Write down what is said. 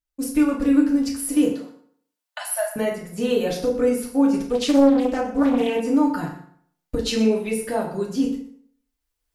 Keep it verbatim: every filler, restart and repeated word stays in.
Успела привыкнуть к свету. Осознать, где я, что происходит, почему мне так больно и одиноко, почему в висках гудит.